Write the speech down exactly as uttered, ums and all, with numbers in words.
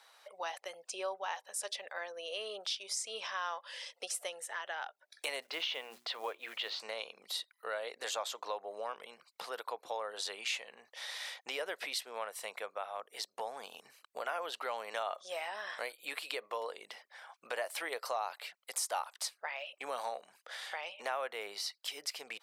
with and deal with at such an early age, you see how these things add up. In addition to what you just named, right, there's also global warming, political polarization. The other piece we want to think about is bullying. When I was growing up, yeah. right, you could get bullied, but at three o'clock, it stopped. Right. You went home. Right. Nowadays, kids can be